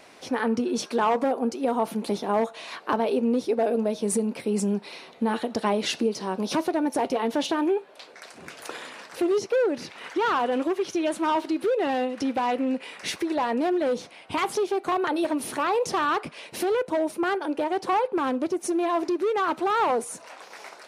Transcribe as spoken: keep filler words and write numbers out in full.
an die ich glaube und ihr hoffentlich auch, aber eben nicht über irgendwelche Sinnkrisen nach drei Spieltagen. Ich hoffe, damit seid ihr einverstanden. Finde ich gut. Ja, dann rufe ich die jetzt mal auf die Bühne, die beiden Spieler, nämlich herzlich willkommen an ihrem freien Tag, Philipp Hofmann und Gerrit Holtmann. Bitte zu mir auf die Bühne. Applaus.